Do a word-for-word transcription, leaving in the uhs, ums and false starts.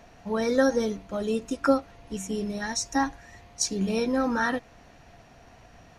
Abuelo del político y cineasta chileno Marc Anthony López.